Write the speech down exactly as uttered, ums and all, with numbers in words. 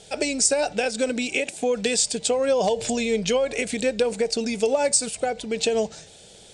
That being said, that's going to be it for this tutorial. Hopefully you enjoyed. If you did, don't forget to leave a like, subscribe to my channel.